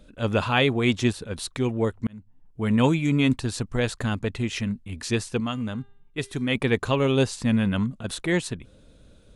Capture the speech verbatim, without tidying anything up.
of the high wages of skilled workmen, where no union to suppress competition exists among them, is to make it a colorless synonym of scarcity.